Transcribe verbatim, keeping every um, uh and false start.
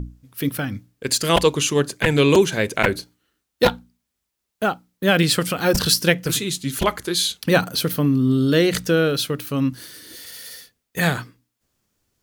Vind ik fijn. Het straalt ook een soort eindeloosheid uit. Ja, ja. Ja, die soort van uitgestrekte... Precies, die vlaktes. Ja, een soort van leegte, een soort van... Ja,